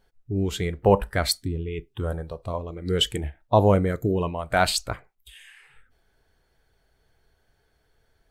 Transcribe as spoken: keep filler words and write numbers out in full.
uusiin podcastiin liittyen, niin tota, olemme myöskin avoimia kuulemaan tästä.